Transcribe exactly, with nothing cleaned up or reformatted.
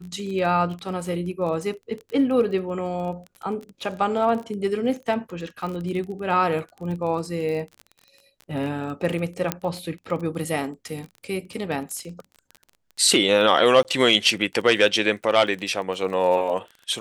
tecnologia, tutta una serie di cose e, e loro devono, an- cioè vanno avanti e indietro nel tempo cercando di recuperare alcune cose eh, per rimettere a posto il proprio presente. Che, che ne pensi? Sì, eh, no, è un ottimo incipit. Poi i viaggi temporali, diciamo, sono, sono